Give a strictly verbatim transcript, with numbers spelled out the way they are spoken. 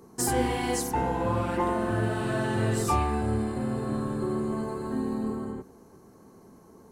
Borders you.